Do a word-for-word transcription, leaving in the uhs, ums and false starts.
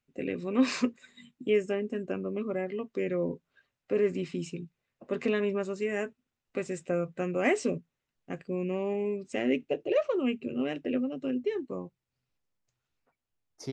teléfono y he estado intentando mejorarlo, pero, pero es difícil, porque la misma sociedad pues se está adaptando a eso, a que uno se adicte al teléfono y que uno vea el teléfono todo el tiempo.